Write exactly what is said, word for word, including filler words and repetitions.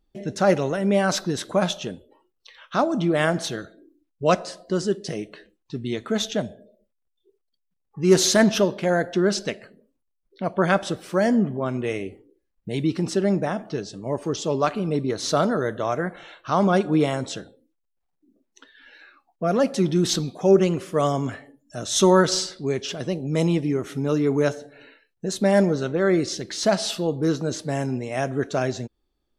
the title, let me ask this question. How would you answer, what does it take to be a Christian? The essential characteristic. Now, perhaps a friend one day may be considering baptism, or if we're so lucky, maybe a son or a daughter. How might we answer? Well, I'd like to do some quoting from a source which I think many of you are familiar with. This man was a very successful businessman in the advertising